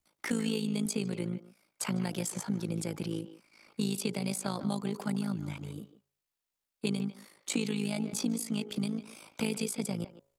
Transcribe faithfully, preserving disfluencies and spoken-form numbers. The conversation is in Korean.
그 위에 있는 제물은 장막에서 섬기는 자들이 이 제단에서 먹을 권이 없나니 이는 죄를 위한 짐승의 피는 대제사장의